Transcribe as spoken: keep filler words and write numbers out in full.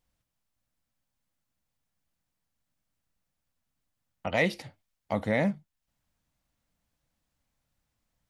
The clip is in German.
Recht? Okay.